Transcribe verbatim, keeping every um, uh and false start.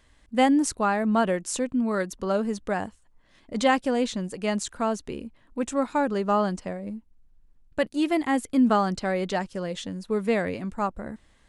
Then the squire muttered certain words below his breath, ejaculations against Crosbie, which were hardly voluntary. But even as involuntary ejaculations were very improper.